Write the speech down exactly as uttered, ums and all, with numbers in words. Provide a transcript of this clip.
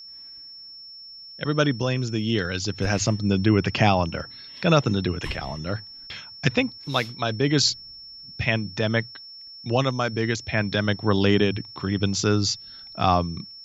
Everybody blames the year as if it has something to do with the calendar. It's got nothing to do with the calendar. I think like my biggest pandemic, one of my biggest pandemic related grievances um,